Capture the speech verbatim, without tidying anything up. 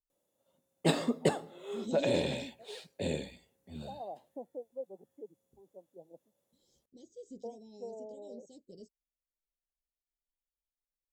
Eh, eh, eh. Vedo che si risposa ampiamente. Ma sì, si trova, si trova un sacco adesso.